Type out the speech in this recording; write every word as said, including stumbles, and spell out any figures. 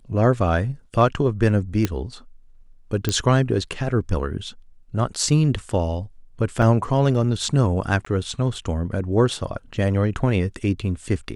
Larvae thought to have been of beetles, but described as caterpillars, not seen to fall, but found crawling on the snow after a snowstorm at Warsaw, January twentieth, eighteen fifty.